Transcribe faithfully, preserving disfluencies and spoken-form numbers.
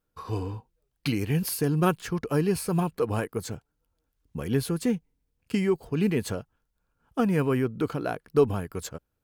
हो! क्लियरेन्स सेलमा छुट अहिले समाप्त भएको छ। मैले सोचेँ कि यो खोलिनेछ अनि अब यो दुःखलाग्दो भएको छ।